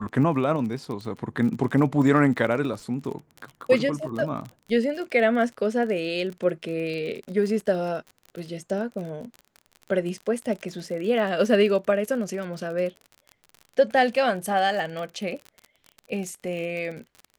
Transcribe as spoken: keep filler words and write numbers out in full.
¿Por qué no hablaron de eso? O sea, ¿por qué, por qué no pudieron encarar el asunto? ¿Cuál pues yo fue el siento, problema? Yo siento que era más cosa de él, porque yo sí estaba, pues ya estaba como predispuesta a que sucediera. O sea, digo, para eso nos íbamos a ver. Total, que avanzada la noche, este,